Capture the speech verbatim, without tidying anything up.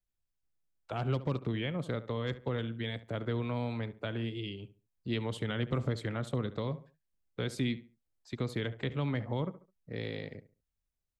hazlo por tu bien, o sea, todo es por el bienestar de uno mental y, y, y emocional y profesional sobre todo. Entonces, si, si consideras que es lo mejor, eh,